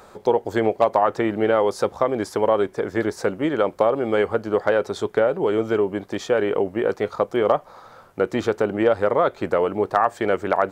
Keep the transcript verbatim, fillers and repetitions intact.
الطرق في مقاطعتي الميناء والسبخة من استمرار التأثير السلبي للأمطار مما يهدد حياة السكان وينذر بانتشار أوبئة خطيرة نتيجة المياه الراكدة والمتعفنة في العديد